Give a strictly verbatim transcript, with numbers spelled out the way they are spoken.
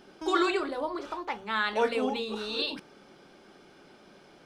กูรู้อยู่แล้วว่ามึงจะต้องแต่งงานเร็วๆนี้